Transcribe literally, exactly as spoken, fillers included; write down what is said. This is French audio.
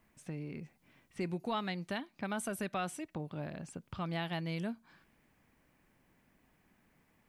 C'est, c'est beaucoup en même temps. Comment ça s'est passé pour euh, cette première année-là?